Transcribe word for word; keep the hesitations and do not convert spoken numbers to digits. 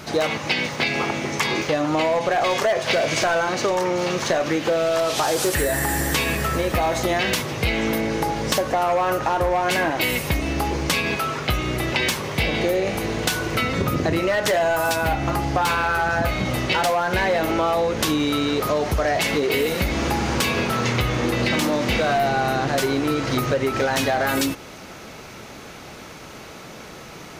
Siap. Yang mau oprek-oprek juga bisa langsung jabri ke Pak Itut ya. Ini kaosnya Sekawan Arwana. Oke, hari ini ada empat arwana yang mau dioprek D E. Semoga hari ini diberi kelancaran.